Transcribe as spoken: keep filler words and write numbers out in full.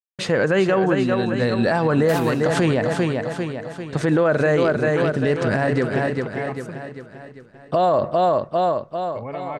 مش هيبقى زي جو القهوه اللي هي الكافيه يعني الكافيه اللي هو الرايق الرايق اللي هي بتبقى هاديه اه اه اه اه